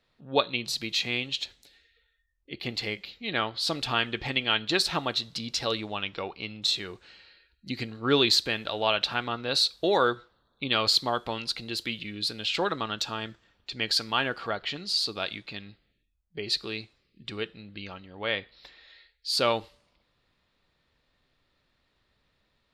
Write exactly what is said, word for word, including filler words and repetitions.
what needs to be changed. It can take, you know, some time depending on just how much detail you want to go into. You can really spend a lot of time on this, or, you know, smartphones can just be used in a short amount of time to make some minor corrections so that you can basically do it and be on your way. So